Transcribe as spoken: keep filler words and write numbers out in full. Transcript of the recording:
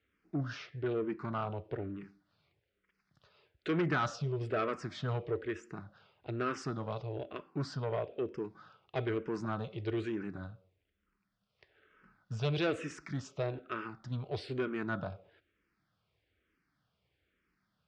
už bylo vykonáno pro mě. To mi dá sílu vzdávat se všeho pro Krista a následovat ho a usilovat o to, aby ho poznali i druzí lidé. Zemřel jsi s Kristem a tvým osudem je nebe.